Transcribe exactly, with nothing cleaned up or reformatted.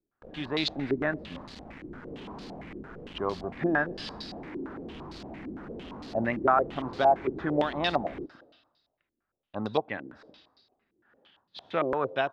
accusations against him. Job repents, and then God comes back with two more animals, and the book ends. So, if that's